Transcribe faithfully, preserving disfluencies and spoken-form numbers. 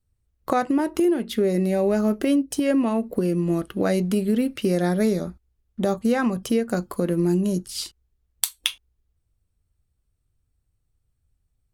Kot matin ocwer-ni oweko piny tye ma okwe mot wa i digri pyera aryo dok yamo tye ka kodo mangich.